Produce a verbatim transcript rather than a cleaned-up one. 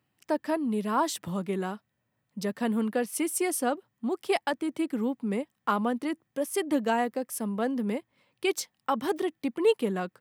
तखन निराश भऽ गेलाह जखन हुनकर शिष्यसभ मुख्य अतिथिक रूपमे आमन्त्रित प्रसिद्ध गायकक सम्बन्धमे किछु अभद्र टिप्पणी केलक।